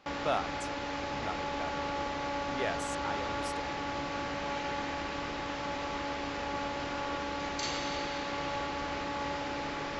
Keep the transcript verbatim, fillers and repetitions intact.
but nothing better. Yes, I understand.